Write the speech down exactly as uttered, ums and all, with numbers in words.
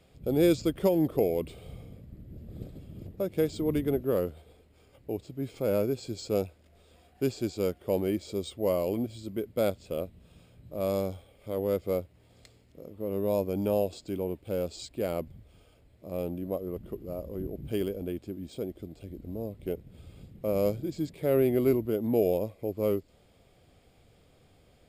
And here's the Concord. Okay, so what are you going to grow? Well, to be fair, this is a, this is a Commis as well, and this is a bit better. Uh, however, I've got a rather nasty lot of pear scab, and you might be able to cook that or, or peel it and eat it, but you certainly couldn't take it to market. Uh, this is carrying a little bit more, although